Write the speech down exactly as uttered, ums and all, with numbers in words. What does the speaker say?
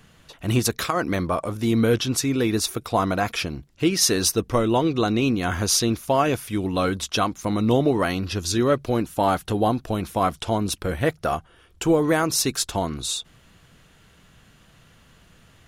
and he's a current member of the Emergency Leaders for Climate Action. He says the prolonged La Niña has seen fire fuel loads jump from a normal range of zero point five to one point five tonnes per hectare to around six tonnes.